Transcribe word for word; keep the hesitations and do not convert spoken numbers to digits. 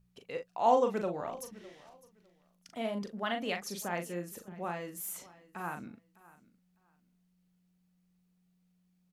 all over the world. And one of the exercises was um,